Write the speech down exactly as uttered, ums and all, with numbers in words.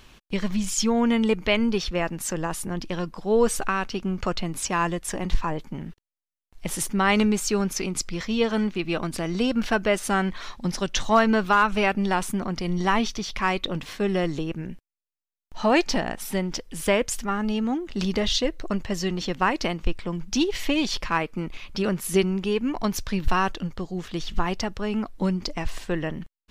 ihre Visionen lebendig werden zu lassen und ihre großartigen Potenziale zu entfalten. Es ist meine Mission zu inspirieren, wie wir unser Leben verbessern, unsere Träume wahr werden lassen und in Leichtigkeit und Fülle leben. Heute sind Selbstwahrnehmung, Leadership und persönliche Weiterentwicklung die Fähigkeiten, die uns Sinn geben, uns privat und beruflich weiterbringen und erfüllen.